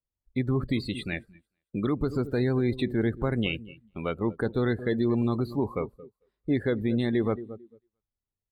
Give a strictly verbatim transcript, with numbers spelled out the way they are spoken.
и двухтысячных. Группа состояла из четверых парней, вокруг которых ходило много слухов. Их обвиняли в